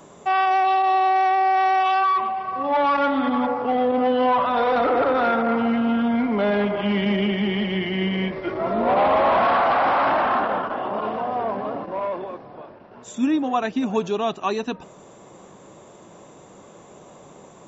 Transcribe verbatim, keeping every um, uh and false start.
سوره مبارکه حجرات آیت